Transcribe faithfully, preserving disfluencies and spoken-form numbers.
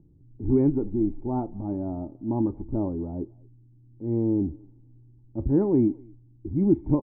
who ends up getting slapped by uh, Muammar Fratelli, right? And apparently he was told,